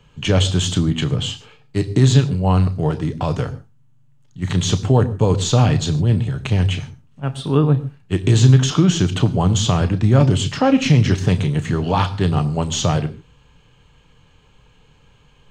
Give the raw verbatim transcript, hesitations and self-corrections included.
justice to each of us. It isn't one or the other. You can support both sides and win here, can't you? Absolutely. It isn't exclusive to one side or the other. So try to change your thinking if you're locked in on one side.